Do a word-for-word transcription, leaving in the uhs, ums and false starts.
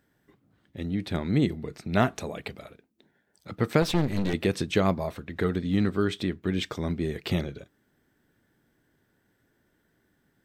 And you tell me what's not to like about it. A professor in India gets a job offer to go to the University of British Columbia, Canada.